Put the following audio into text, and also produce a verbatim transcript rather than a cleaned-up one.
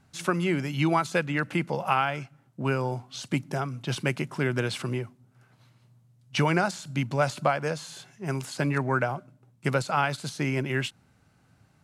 from you that you once said to your people, I will speak them. Just make it clear that it's from you. Join us, be blessed by this, and send your word out. Give us eyes to see and ears